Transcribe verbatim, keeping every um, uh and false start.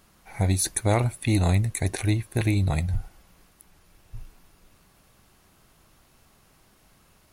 Havis kvar filojn kaj tri filinojn.